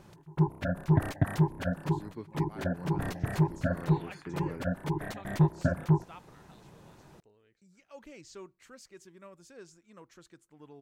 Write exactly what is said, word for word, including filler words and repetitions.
group of people were sitting at. Yeah, okay, so Triscuits, if you know what this is, you know, Triscuits, the little